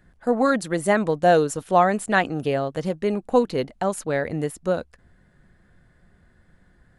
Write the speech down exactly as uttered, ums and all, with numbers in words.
Her words resembled those of Florence Nightingale that have been quoted elsewhere in this book.